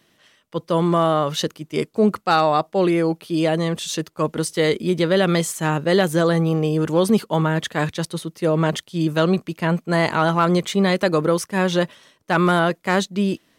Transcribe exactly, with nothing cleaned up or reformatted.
potom všetky tie kung pao a polievky a neviem čo všetko. Proste jedia veľa mäsa, veľa zeleniny v rôznych omáčkach. Často sú tie omáčky veľmi pikantné, ale hlavne Čína je tak obrovská, že tam každý